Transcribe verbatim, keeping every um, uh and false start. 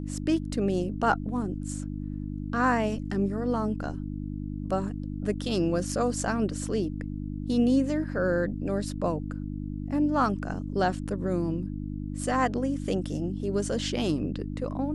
Speak to me but once. I am your Lanka." But the king was so sound asleep, he neither heard nor spoke, and Lanka left the room, sadly thinking he was ashamed to own